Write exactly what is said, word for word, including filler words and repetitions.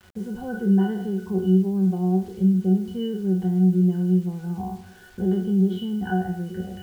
The supposed metaphysical evil involved in virtue, revenge, knowing, or law, were the condition of every good.